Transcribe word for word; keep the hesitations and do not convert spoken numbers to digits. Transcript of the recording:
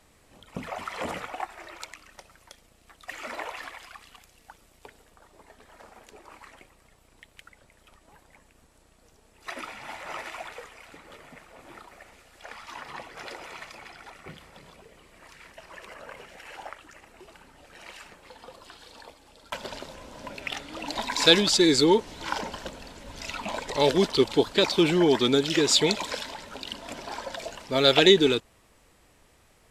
Salut, c'est Ezo, en route pour quatre jours de navigation dans la vallée de la